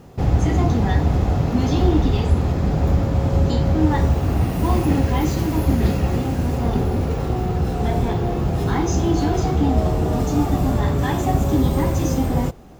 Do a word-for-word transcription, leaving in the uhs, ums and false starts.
須崎は無人駅です。切符はホームの回収箱にお入れください。また アイシー 乗車券をお持ちの方は改札機にタッチしてください。